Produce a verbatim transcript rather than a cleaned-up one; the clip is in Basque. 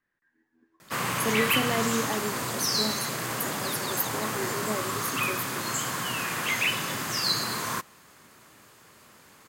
Zerbitzalari ari eskuan zerbitzen gizonezkoa bilduda egin zitzaizkion.